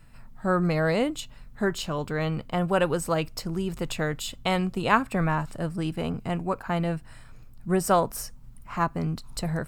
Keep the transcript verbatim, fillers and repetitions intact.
her marriage, her children, and what it was like to leave the church and the aftermath of leaving and what kind of results happened to her